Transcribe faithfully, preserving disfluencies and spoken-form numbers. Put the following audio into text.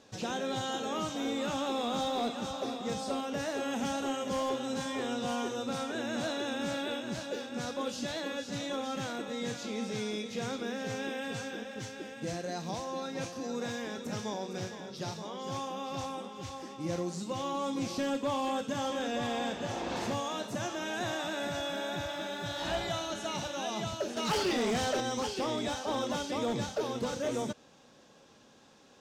کربلا میاد یه سال هر مغنه قلبمه، نباشه زیارت یه چیزی کمه. گره های کوره تمام جهان یه روز وا میشه با دم فاطمه. یا زهرا علی هر مشای عالمی و